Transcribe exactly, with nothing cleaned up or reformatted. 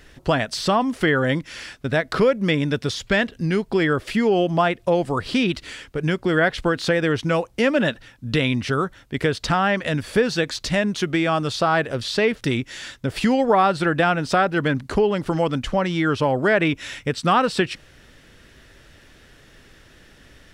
plant. Some fearing that that could mean that the spent nuclear fuel might overheat, but nuclear experts say there is no imminent danger because time and physics tend to be on the side of safety. The fuel rods that are down inside there have been cooling for more than twenty years already. It's not a situation